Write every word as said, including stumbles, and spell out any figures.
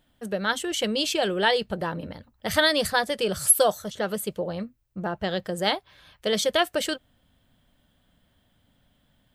במשהו שמישהי עלולה להיפגע ממנו. לכן אני החלטתי לחסוך את שלב הסיפורים בפרק הזה, ולשתף פשוט